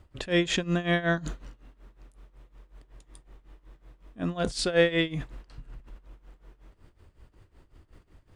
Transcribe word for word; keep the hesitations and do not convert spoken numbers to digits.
rotation there. And let's say